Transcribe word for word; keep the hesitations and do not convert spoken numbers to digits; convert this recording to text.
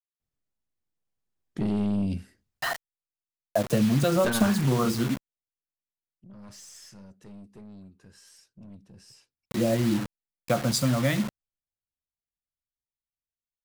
Sim. É, tem muitas opções Tá. boas, viu? Nossa, tem, tem muitas, muitas. E aí, já pensou em alguém?